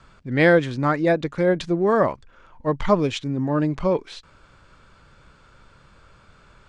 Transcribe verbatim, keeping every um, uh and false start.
The marriage was not yet declared to the world, or published in the Morning Post.